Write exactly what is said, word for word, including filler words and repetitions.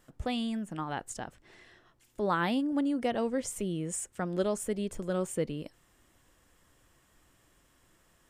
planes and all that stuff. Flying when you get overseas from little city to little city,